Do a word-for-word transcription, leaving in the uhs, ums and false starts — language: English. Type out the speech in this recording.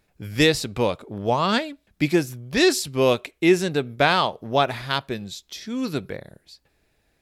this book. Why? Because this book isn't about what happens to the bears.